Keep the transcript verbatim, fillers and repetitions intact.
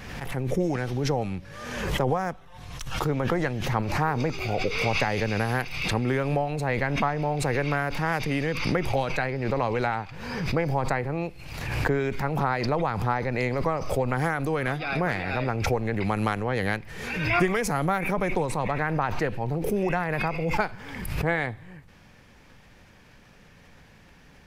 ทั้งคู่นะคุณผู้ชมแต่ว่าคือมันก็ยังทำท่าไม่พออกพอใจกันนะฮะชำเลืองมองใส่กันไปมองใส่กันมาท่าทีไม่ไม่พอใจกันอยู่ตลอดเวลาไม่พอใจทั้งคือทั้งพายระหว่างพายกันเองแล้วก็คนมาห้ามด้วยนะแหมกำลังชนกันอยู่มันๆว่าอย่างนั้นจึงไม่สามารถเข้าไปตรวจสอบอาการบาดเจ็บของทั้งคู่ได้นะครับเพราะว่าแหม